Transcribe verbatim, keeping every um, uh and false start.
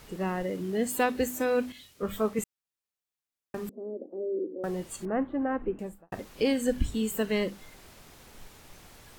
that in this episode we're focusing on. I wanted to mention that because that is a piece of it.